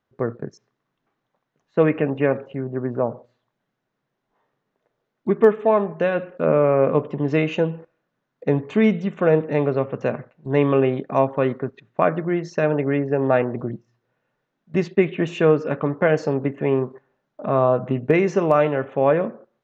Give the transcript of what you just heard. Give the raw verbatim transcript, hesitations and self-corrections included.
purpose. So we can jump to the results. We performed that uh, optimization in three different angles of attack, namely alpha equals to five degrees, seven degrees, and nine degrees. This picture shows a comparison between uh, the base align airfoil